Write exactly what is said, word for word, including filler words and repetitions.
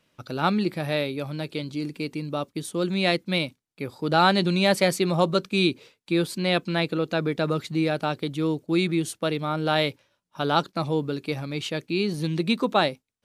کلام لکھا ہے یوحنا کی انجیل کے تین باب کی سولہویں آیت میں کہ خدا نے دنیا سے ایسی محبت کی کہ اس نے اپنا اکلوتا بیٹا بخش دیا تاکہ جو کوئی بھی اس پر ایمان لائے ہلاک نہ ہو بلکہ ہمیشہ کی زندگی کو پائے۔